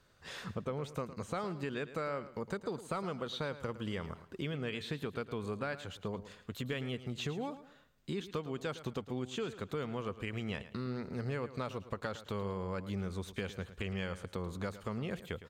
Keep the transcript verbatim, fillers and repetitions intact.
Потому что на самом деле это вот это вот самая большая проблема. Именно решить вот эту задачу, что вот у тебя нет ничего, и чтобы у тебя что-то получилось, которое можно применять. Мне вот наш вот пока что один из успешных примеров это с Газпромнефтью.